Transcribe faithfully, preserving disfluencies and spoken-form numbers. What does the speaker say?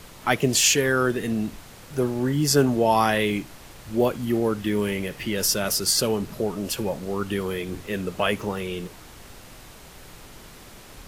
I can share in the reason why what you're doing at P S S is so important to what we're doing in the bike lane.